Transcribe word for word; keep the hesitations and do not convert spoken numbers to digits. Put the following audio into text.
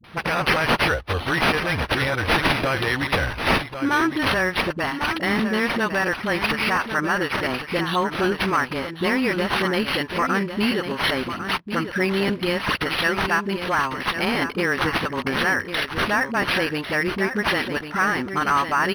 Pound flash trip for free shipping and three hundred sixty-five day returns. Mom deserves the best, and there's no better place to shop for Mother's Day than Whole Foods Market. They're your destination for unbeatable savings, from premium gifts to show-stopping flowers and irresistible desserts. Start by saving thirty-three percent with Prime on all body